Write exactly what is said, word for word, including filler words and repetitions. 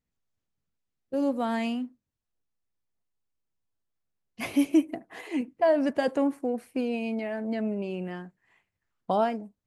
Tudo bem? Está tá tão fofinha, minha menina. Olha.